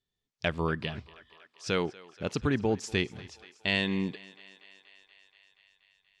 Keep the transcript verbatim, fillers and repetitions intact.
ever again. So that's a pretty bold statement. And